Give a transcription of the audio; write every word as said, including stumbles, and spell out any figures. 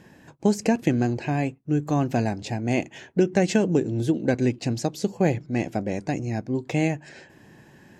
Podcast về mang thai, nuôi con và làm cha mẹ được tài trợ bởi ứng dụng đặt lịch chăm sóc sức khỏe mẹ và bé tại nhà Bluecare.